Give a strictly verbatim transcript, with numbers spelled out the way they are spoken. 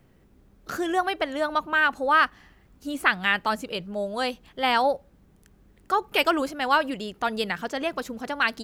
คือเรื่องไม่เป็นเรื่องมากๆเพราะว่าฮีสั่งงานตอนสิบเอ็ดโมงเว้ยแล้วก็แกก็รู้ใช่ไหมว่าอยู่ดีตอนเย็นอ่ะเขาจะเรียกประชุมเขาจะมากี่